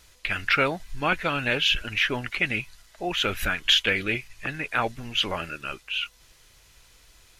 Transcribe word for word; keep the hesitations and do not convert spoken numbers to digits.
Cantrell, Mike Inez and Sean Kinney also thanked Staley in the album's liner notes.